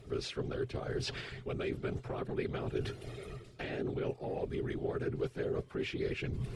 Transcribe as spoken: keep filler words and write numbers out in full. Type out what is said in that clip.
from their tires when they've been properly mounted, and will all be rewarded with their appreciation.